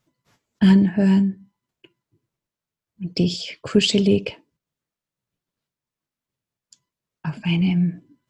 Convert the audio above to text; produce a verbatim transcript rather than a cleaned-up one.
anhören und dich kuschelig auf einem